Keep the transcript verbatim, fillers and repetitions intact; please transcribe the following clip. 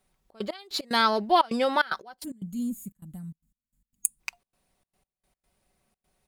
Kɔgyenkye na ɔbɔɔ nnwom a wɔto no din Sikadam.